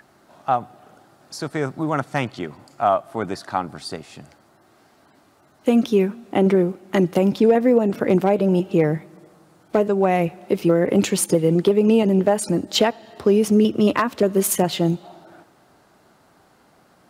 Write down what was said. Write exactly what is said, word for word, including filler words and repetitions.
Uh, Sophia, we want to thank you uh, for this conversation. Thank you, Andrew, and thank you everyone for inviting me here. By the way, if you're interested in giving me an investment check, please meet me after this session.